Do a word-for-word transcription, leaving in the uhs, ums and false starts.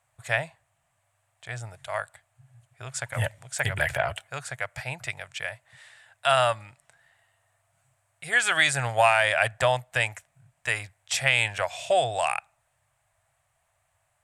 Okay, Jay's in the dark. He looks like a yeah, looks like he a blacked out. He looks like a painting of Jay. Um, here's the reason why I don't think they change a whole lot.